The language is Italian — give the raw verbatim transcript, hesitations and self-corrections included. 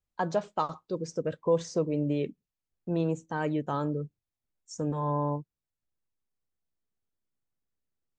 ha già fatto questo percorso, quindi mi, mi sta aiutando. Sono